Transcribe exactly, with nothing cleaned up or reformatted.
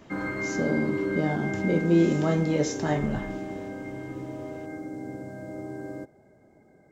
So yeah, maybe in one year's time lah.